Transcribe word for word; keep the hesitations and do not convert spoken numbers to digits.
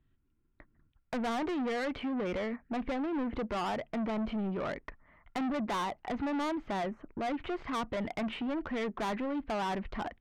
Around a year or two later, my family moved abroad and then to New York. And with that, as my mom says, life just happened and she and Claire gradually fell out of touch.